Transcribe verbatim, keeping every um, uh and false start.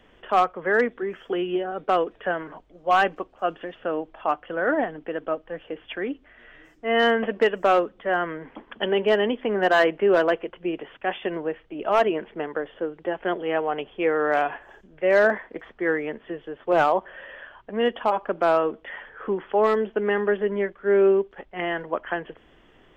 talk very briefly about um, why book clubs are so popular and a bit about their history and a bit about, um, and again, anything that I do, I like it to be a discussion with the audience members, so definitely I want to hear uh, their experiences as well. I'm going to talk about who forms the members in your group and what kinds of